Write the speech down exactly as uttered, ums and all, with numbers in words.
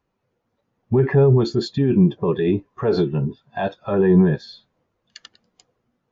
Wicker was the student body president at Ole Miss.